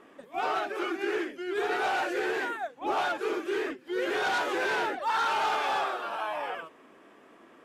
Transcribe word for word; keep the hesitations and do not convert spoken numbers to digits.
One, two, three, Village! One, two, three, Village!